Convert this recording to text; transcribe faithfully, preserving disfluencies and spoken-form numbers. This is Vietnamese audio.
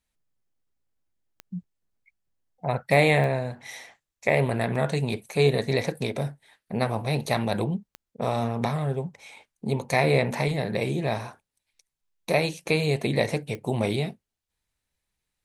Ờ, cái ờ, cái mà năm nói thất nghiệp, cái là tỷ lệ thất nghiệp á, năm hoặc mấy phần trăm là đúng. Ờ, báo nó đúng. Nhưng mà cái em thấy là để ý là cái cái tỷ lệ thất nghiệp của Mỹ á,